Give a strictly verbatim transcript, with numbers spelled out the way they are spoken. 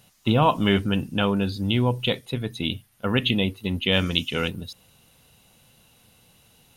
The art movement known as New Objectivity originated in Germany during this time.